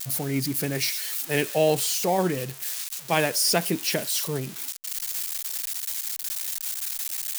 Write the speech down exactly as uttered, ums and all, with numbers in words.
for an easy finish. And it all started by that second Chet screen.